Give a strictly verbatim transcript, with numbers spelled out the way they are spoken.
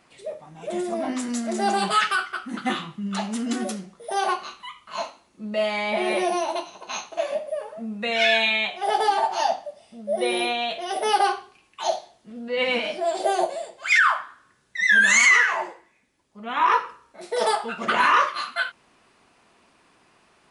Beh. Beh. Beh. Beh. Kudak. Kudak. Kudak.